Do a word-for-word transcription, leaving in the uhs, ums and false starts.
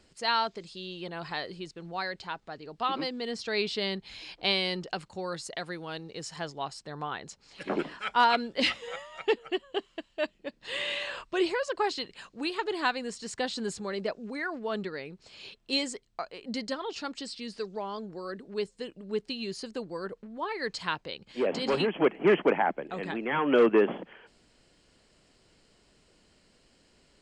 It's out that he, you know, ha- he's been wiretapped by the Obama mm-hmm. administration. And, of course, everyone is has lost their minds. um, but here's a question. We have been having this discussion this morning that we're wondering is, uh, did Donald Trump just use the wrong word with the with the use of the word wiretapping? Yes. Did well, he... here's what here's what happened. Okay. And we now know this